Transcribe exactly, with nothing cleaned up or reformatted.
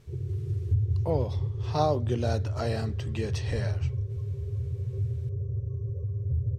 Oh, how glad I am to get here.